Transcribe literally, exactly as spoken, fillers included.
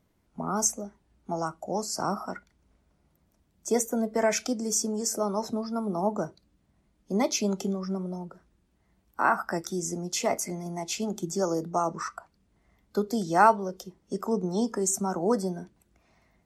масло, молоко, сахар. Теста на пирожки для семьи слонов нужно много, и начинки нужно много. Ах, какие замечательные начинки делает бабушка! Тут и яблоки, и клубника, и смородина.